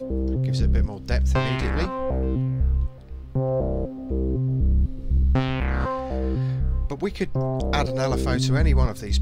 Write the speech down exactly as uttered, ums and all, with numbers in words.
Gives it a bit more depth immediately. But we could add an L F O to any one of these